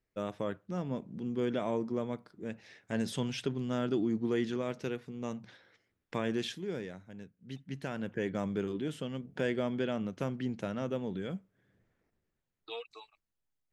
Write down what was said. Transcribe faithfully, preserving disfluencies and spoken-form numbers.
daha farklı ama bunu böyle algılamak ve hani sonuçta bunlar da uygulayıcılar tarafından paylaşılıyor ya. Hani bir, bir tane peygamber oluyor, sonra peygamberi anlatan bin tane adam oluyor. Doğru doğru.